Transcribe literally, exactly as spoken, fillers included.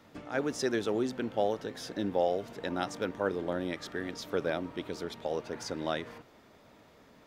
I would say there's always been politics involved, and that's been part of the learning experience for them because there's politics in life.